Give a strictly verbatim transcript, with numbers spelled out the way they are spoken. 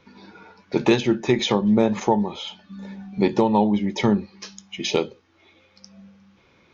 "The desert takes our men from us, and they don't always return," she said.